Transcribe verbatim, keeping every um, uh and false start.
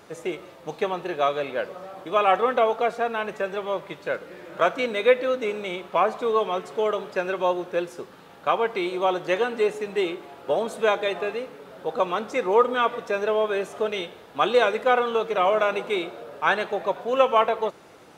చేసి ముఖ్యమంత్రి కాగలిగాడు. ఇవాళ అటువంటి అవకాశాన్ని ఆయన చంద్రబాబుకి ఇచ్చాడు. ప్రతి నెగటివ్ దీన్ని పాజిటివ్గా మలుచుకోవడం చంద్రబాబుకు తెలుసు. కాబట్టి ఇవాళ జగన్ చేసింది బౌన్స్ బ్యాక్ అవుతుంది. ఒక మంచి రోడ్ మ్యాప్ చంద్రబాబు వేసుకొని మళ్ళీ అధికారంలోకి రావడానికి ఆయనకు ఒక పూల బాట కోసం